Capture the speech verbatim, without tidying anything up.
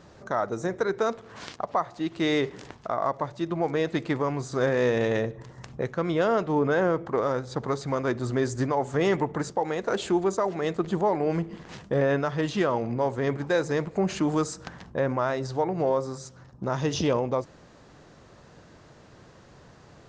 bancadas. Entretanto, a partir, que, a partir do momento em que vamos é, é, caminhando, né, se aproximando aí dos meses de novembro, principalmente as chuvas aumentam de volume é, na região. Novembro e dezembro com chuvas é, mais volumosas na região das